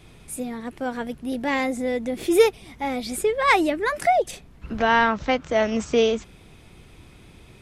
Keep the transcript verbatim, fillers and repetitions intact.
C'est un rapport avec des bases de fusée. Euh, je sais pas, il y a plein de trucs. Bah en fait, euh, c'est...